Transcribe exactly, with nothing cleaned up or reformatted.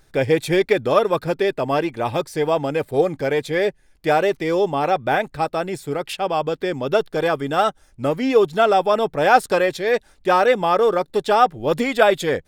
કહે છે કે, દર વખતે તમારી ગ્રાહક સેવા મને ફોન કરે છે ત્યારે તેઓ મારા બેંક ખાતાની સુરક્ષા બાબતે મદદ કર્યા વિના નવી યોજના લાવવાનો પ્રયાસ કરે છે, ત્યારે મારો રક્તચાપ વધી જાય છે.